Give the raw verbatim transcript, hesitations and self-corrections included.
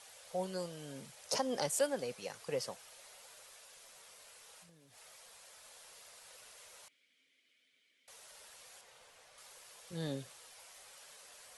보는 찾 아, 쓰는 앱이야. 그래서. 음. 음.